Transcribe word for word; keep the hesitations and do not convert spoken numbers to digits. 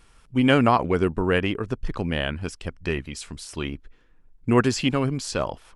We know not whether Baretti or the pickle man has kept Davies from sleep, nor does he know himself